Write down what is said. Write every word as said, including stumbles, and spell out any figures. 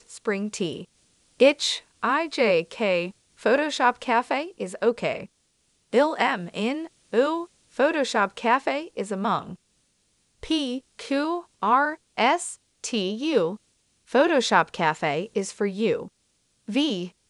Spring tea. Ich, I J K, Photoshop Cafe is okay. Il M in, U, Photoshop Cafe is among. P, Q, R, S, T, U, Photoshop Cafe is for you. V,